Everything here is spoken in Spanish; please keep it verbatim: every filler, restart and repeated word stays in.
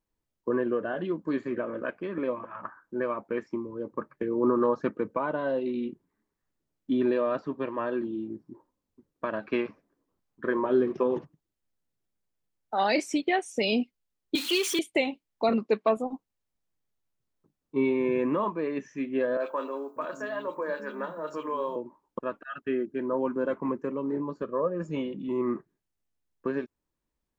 Con el horario, pues sí, la verdad que le va, le va pésimo, ya porque uno no se prepara y, y le va súper mal y para qué, re mal en todo. Ay, sí, ya sé. ¿Y qué hiciste cuando te pasó? Eh, no, ves, si ya cuando pasa ya no puede hacer nada, solo tratar de, de no volver a cometer los mismos errores y, y, pues el